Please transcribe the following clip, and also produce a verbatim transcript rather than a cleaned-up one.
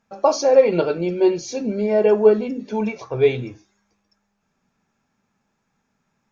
Aṭas ara yenɣen iman-nsen mi ara walin tuli teqbaylit.